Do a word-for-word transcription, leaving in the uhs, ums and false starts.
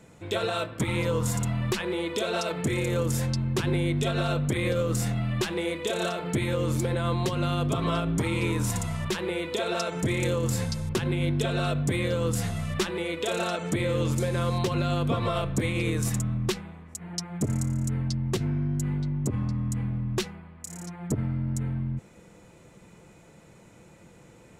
Dollar bills, I need dollar bills, I need dollar bills, I need dollar bills, man, I'm all about my biz. I need dollar bills, I need dollar bills, I need dollar bills, man, I'm all about my biz.